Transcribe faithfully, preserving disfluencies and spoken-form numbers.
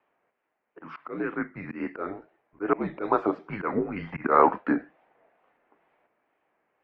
Euskal errepideetan berrogeita hamazazpi lagun hil dira aurten.